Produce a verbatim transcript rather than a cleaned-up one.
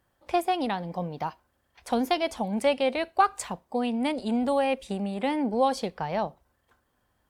태생이라는 겁니다. 전 세계 정제계를 꽉 잡고 있는 인도의 비밀은 무엇일까요?